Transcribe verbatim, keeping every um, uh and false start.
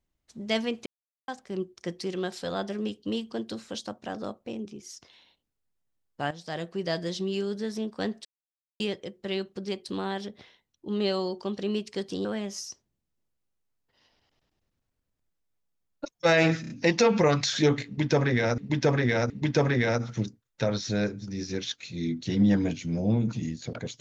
devem ter pensado que, que a tua irmã foi lá dormir comigo quando tu foste operado ao apêndice. Para ajudar a cuidar das miúdas enquanto para eu poder tomar o meu comprimido que eu tinha, o S. Bem, então pronto, eu, muito obrigado, muito obrigado, muito obrigado por estares a dizeres que, que aí me amas muito e só que